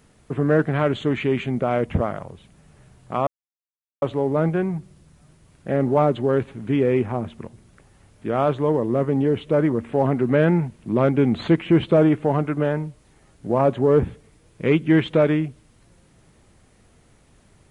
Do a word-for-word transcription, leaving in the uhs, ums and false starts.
of American Heart Association Diet Trials, Oslo, London, and Wadsworth V A Hospital. The Oslo, eleven-year study with four hundred men. London, six-year study, four hundred men. Wadsworth, eight-year study.